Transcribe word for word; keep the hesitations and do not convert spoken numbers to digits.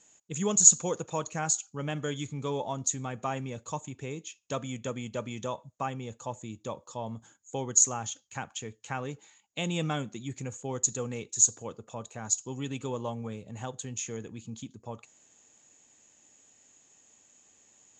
If you want to support the podcast, remember you can go onto my Buy Me a Coffee page, www.buymeacoffee.com forward slash capture Cali. Any amount that you can afford to donate to support the podcast will really go a long way and help to ensure that we can keep the podcast